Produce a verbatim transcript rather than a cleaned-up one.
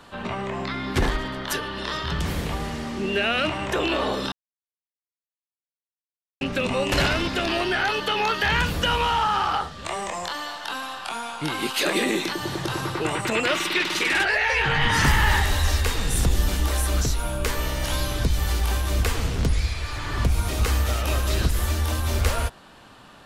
なんともなんともなんともなんともなんともいい加減おとなしく切られやがれ。